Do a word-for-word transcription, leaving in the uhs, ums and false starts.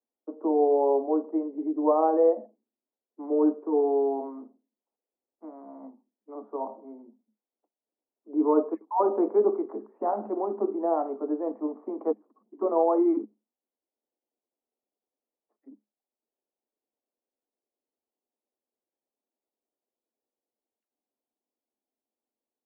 molto, molto individuale, molto, mm, non so, mm, di volta in volta, e credo che che sia anche molto dinamico. Ad esempio, un film che abbiamo visto noi,